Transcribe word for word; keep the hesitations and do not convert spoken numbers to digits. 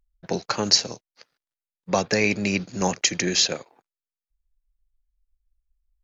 Apple console, but they need not to do so.